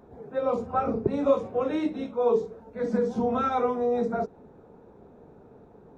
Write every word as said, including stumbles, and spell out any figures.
de los partidos políticos que se sumaron en estas